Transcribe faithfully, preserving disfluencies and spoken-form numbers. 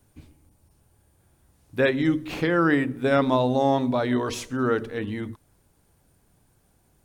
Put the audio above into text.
that you carried them along by your Spirit, and you